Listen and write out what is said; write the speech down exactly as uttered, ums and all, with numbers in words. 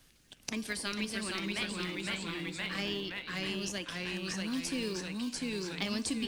And for some reason, when I met him, I I was like I was like I want to I want to I want to be